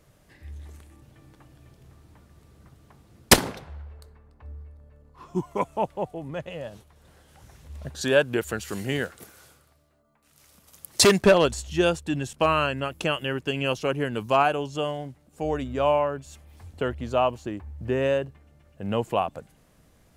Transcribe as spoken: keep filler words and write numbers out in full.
Oh man, I can see that difference from here. ten pellets just in the spine, not counting everything else right here in the vital zone, forty yards. Turkey's obviously dead and no flopping.